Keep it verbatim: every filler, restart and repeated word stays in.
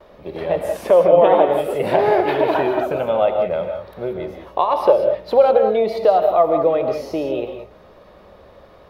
video. That's so or nuts. Even, yeah, even shoot cinema like, you know, movies. Awesome. So what other new stuff are we going to see